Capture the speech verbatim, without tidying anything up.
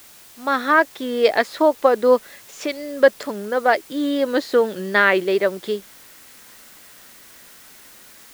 ꯃꯍꯥꯛꯀꯤ ꯑꯁꯣꯛꯄ ꯑꯗꯨ ꯁꯤꯟꯕ ꯊꯨꯡꯅꯕ ꯏ ꯑꯃꯁꯨꯡ ꯅꯥꯏ ꯂꯩꯔꯝꯈꯤ꯫